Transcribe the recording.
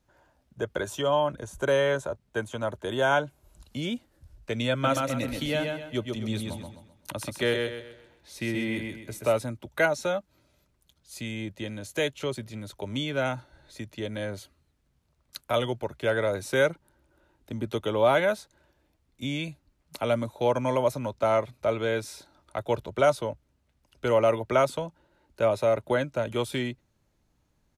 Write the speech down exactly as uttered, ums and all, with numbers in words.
depresión, estrés, tensión arterial y tenía más, más energía, energía y optimismo. Y optimismo. Así, Así que si, si estás en tu casa, si tienes techo, si tienes comida, si tienes algo por qué agradecer, te invito a que lo hagas y a lo mejor no lo vas a notar tal vez a corto plazo, pero a largo plazo te vas a dar cuenta. Yo sí